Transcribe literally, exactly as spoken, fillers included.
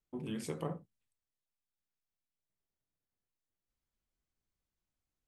Je ne sais pas.